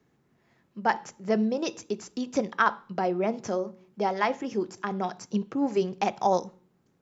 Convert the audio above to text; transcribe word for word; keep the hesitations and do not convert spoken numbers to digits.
but the minute it's eaten up by rental their livelihoods are not improving at all